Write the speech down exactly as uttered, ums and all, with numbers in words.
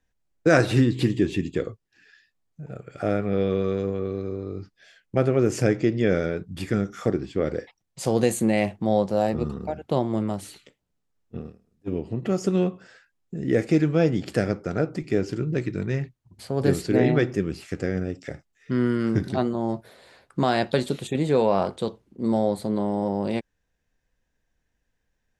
あ、し知りちゃう、知りちゃう。あのーまだまだ再建には時間がかかるでしょ、あれ。そうですね。もうだいぶかかるうん。と思います。うん。でも本当はその、焼ける前に行きたかったなって気がするんだけどね。そうででもそれは今すね。言っても仕方がないか。うん。あの、まあ、やっぱりちょっと首里城は、ちょっと、もう、その、